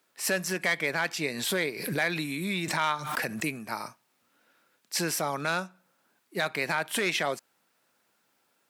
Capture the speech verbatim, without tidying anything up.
甚至该给他减税来礼遇他、肯定他。至少呢，要给他最小